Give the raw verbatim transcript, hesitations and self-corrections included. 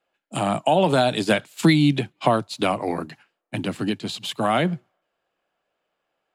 Uh, all of that is at freed hearts dot org. And don't forget to subscribe.